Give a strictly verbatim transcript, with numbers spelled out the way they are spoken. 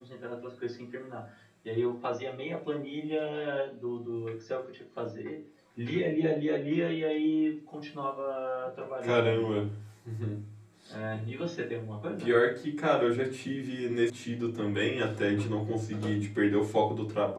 concentrar em outras coisas sem terminar. E aí eu fazia meia planilha do, do Excel que eu tinha que fazer, lia, lia, lia, lia e aí continuava trabalhando. Caramba! Uhum. É, e você tem alguma coisa? Pior que, cara, eu já tive nesse sentido também, até de não conseguir, de perder o foco do trabalho.